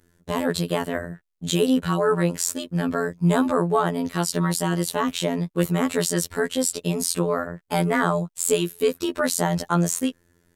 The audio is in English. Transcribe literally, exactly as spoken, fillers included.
better together. J D Power ranks Sleep Number number one in customer satisfaction with mattresses purchased in-store. And now, save fifty percent on the Sleep